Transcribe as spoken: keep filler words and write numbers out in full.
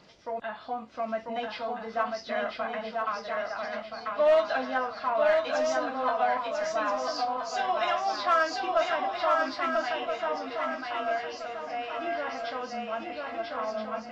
from a home from a natural disaster or a disaster. Gold or yellow color, it's a symbol of it's a symbol of so in old times people had a problem, people had a problem finding colors. You guys have chosen one color.